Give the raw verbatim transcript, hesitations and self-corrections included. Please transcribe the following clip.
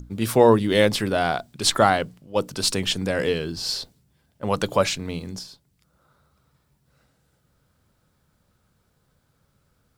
before you answer that, describe what the distinction there is and what the question means.